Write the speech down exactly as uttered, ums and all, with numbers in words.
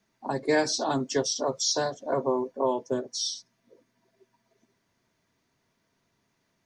I guess I'm just upset about all this.